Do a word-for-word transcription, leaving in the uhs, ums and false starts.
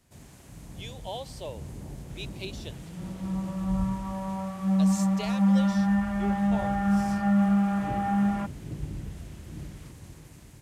You also be patient. Establish your hearts.